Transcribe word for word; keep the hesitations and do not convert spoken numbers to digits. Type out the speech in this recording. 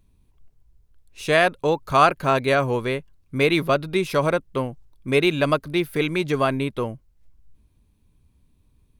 ਸ਼ੈਦ ਉਹ ਖਾਰ ਖਾ ਗਿਆ ਹੋਵੇ ਮੇਰੀ ਵਧਦੀ ਸ਼ੁਹਰਤ ਤੋਂ, ਮੇਰੀ ਲਮਕਦੀ ਫਿਲਮੀ ਜਵਾਨੀ ਤੋਂ.